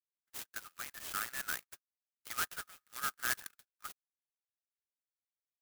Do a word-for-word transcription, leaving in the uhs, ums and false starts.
to the way to shine a night. The electrical water pageant.